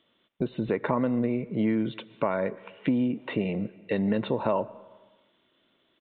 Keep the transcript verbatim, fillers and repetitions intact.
This is a commonly used by F E E team in mental health